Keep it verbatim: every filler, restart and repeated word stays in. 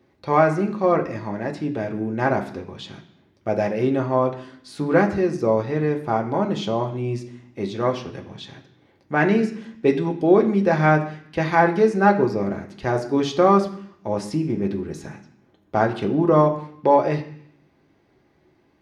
تا از این کار اهانتی بر او نرفته باشد و در عین حال صورت ظاهر فرمان شاه نیز اجرا شده باشد و نیز بدو قول می دهد که هرگز نگذارد که از گشتاسپ آسیبی بدو رسد، بلکه او را با